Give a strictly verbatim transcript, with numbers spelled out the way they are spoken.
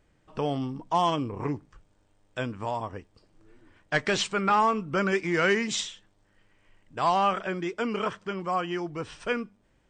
hom aanroep in waarheid. Ek is vanaand binne u huis, daar in die inrigting waar jy jou bevind,